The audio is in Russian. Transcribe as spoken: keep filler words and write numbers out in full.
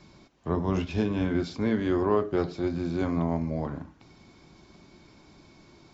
пробуждение весны в европе от средиземного моря